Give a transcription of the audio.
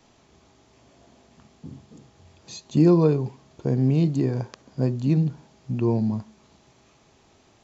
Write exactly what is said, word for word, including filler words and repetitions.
сделаю комедия один дома